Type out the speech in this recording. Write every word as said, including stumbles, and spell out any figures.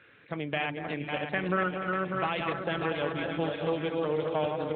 coming back in September. By December, there'll be full COVID protocols